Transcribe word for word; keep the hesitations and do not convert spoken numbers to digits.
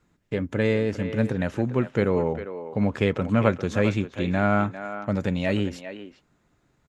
Siempre, siempre entrené fútbol, pero como que de pronto me faltó esa disciplina cuando tenía diez.